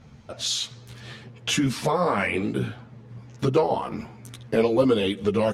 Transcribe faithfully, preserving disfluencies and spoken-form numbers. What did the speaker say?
to find the dawn and eliminate the dark